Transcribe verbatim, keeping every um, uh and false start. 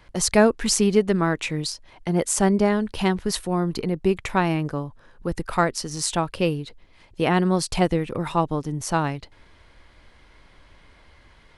A scout preceded the marchers, and at sundown camp was formed in a big triangle, with the carts as a stockade, the animals tethered or hobbled inside.